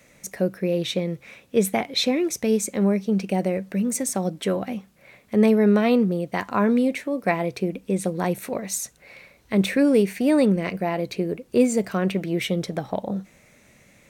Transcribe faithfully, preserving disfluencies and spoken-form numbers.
co-creation is that sharing space and working together brings us all joy, and they remind me that our mutual gratitude is a life force, and truly feeling that gratitude is a contribution to the whole.